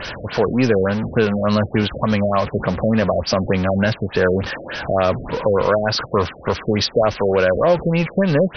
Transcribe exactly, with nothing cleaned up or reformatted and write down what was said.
for either, and unless he was coming out to complain about something unnecessary uh, or, or ask for, for free stuff or whatever. Oh, can you trim this?